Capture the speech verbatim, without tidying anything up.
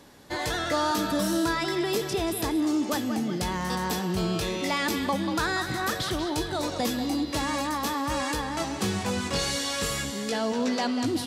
Còn thương mãi lũy tre xanh quanh làng, làm bông má thác ru câu tình ca. Lâu lắm